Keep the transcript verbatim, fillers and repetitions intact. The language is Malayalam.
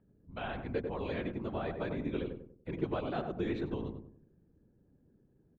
ബാങ്കിന്റെ കൊള്ളയടിക്കുന്ന വായ്പാ രീതികളിൽ എനിക്ക് വല്ലാത്ത ദേഷ്യം തോന്നുന്നു.